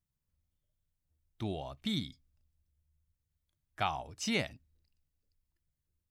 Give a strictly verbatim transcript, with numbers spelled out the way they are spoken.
躲避、稿件、